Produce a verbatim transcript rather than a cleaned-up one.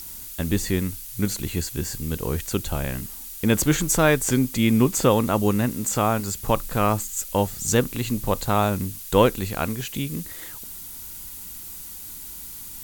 ein bisschen nützliches Wissen mit euch zu teilen. In der Zwischenzeit sind die Nutzer- und Abonnentenzahlen des Podcasts auf sämtlichen Portalen deutlich angestiegen.